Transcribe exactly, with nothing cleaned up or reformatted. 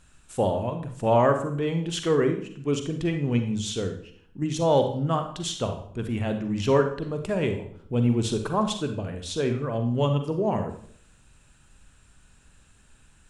Fogg, far from being discouraged, was continuing his search, resolved not to stop if he had to resort to McHale, when he was accosted by a sailor on one of the wharves.